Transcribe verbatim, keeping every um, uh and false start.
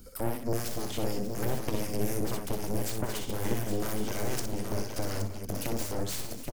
Alright, last question. I'm not going to jump to the next question. I have a long answer, but uh, jump first.